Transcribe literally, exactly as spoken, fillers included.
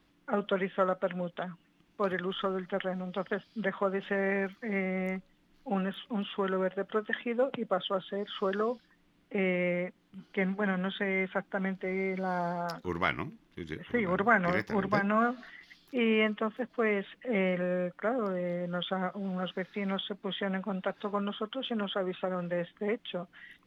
autorizó la permuta por el uso del terreno. Entonces dejó de ser eh, un, un suelo verde protegido y pasó a ser suelo eh, que, bueno, no sé exactamente la... Urbano. Sí, sí, sí urbano, urbano. Y entonces, pues, el, claro, eh, nos ha, unos vecinos se pusieron en contacto con nosotros y nos avisaron de este hecho.